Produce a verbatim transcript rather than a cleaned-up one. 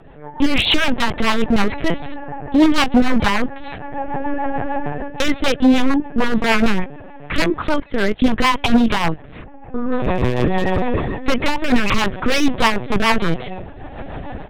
You're sure of that diagnosis? You have no doubts? Is it you, Rosanna? Come closer if you got any doubts. The governor has grave doubts about it.